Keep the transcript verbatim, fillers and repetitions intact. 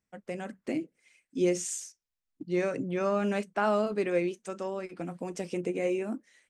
norte-norte, y es, yo, yo no he estado, pero he visto todo y conozco mucha gente que ha ido,